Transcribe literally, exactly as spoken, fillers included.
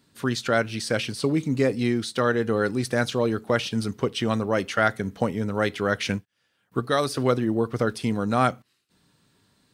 free strategy session so we can get you started, or at least answer all your questions and put you on the right track and point you in the right direction, regardless of whether you work with our team or not.